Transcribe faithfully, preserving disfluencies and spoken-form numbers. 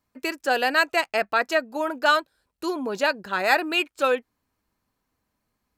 खातीर चलना त्या यॅपाचे गूण गावन तूं म्हज्या घायार मीठ चोड